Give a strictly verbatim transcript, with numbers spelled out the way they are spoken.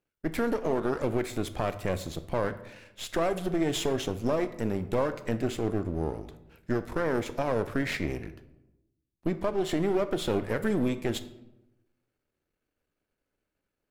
Return to Order, of which this podcast is a part, strives to be a source of light in a dark and disordered world. Your prayers are appreciated. We publish a new episode every week as